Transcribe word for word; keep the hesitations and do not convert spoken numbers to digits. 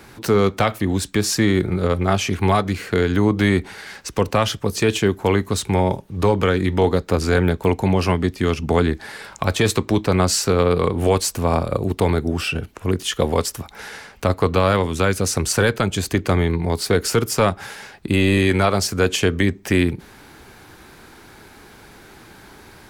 Takvi uspjesi naših mladih ljudi, sportaši podsjećaju koliko smo dobra i bogata zemlja, koliko možemo biti još bolji, a često puta nas vodstva u tome guše, politička vodstva. Tako da, evo, zaista sam sretan, čestitam im od sveg srca i nadam se da će biti